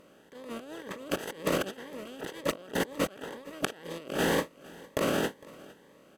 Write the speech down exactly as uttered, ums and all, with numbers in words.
तो मूल रूप से यह नीचे और ऊपर होना चाहिए।